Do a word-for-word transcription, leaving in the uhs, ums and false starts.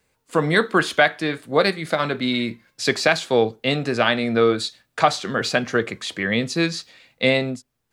From your perspective, what have you found to be successful in designing those customer-centric experiences? And